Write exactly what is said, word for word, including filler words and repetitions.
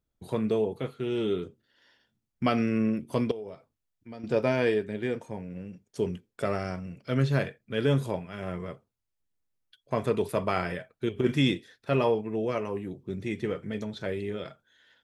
คอนโดก็คือมันคอนโดอ่ะมันจะได้ในเรื่องของส่วนกลางเอ้ยไม่ใช่ในเรื่องของอ่าแบบความสะดวกสบายอ่ะคือพื้นที่ถ้าเรารู้ว่าเราอยู่พื้นที่ที่แบบไม่ต้องใช้เยอะอะ